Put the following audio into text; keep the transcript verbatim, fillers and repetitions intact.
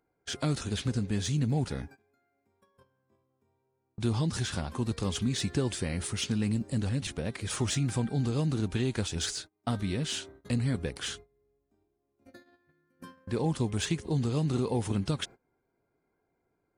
is uitgerust met een benzinemotor. De handgeschakelde transmissie telt vijf versnellingen en de hatchback is voorzien van onder andere brake assist, A B S en airbags. De auto beschikt onder andere over een tax.